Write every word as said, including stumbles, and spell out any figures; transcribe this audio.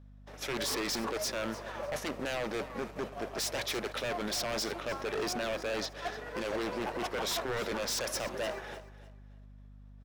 through the season, but um, I think now the, the, the, the stature of the club and the size of the club that it is nowadays, you know, we, we, we've got a squad and a setup that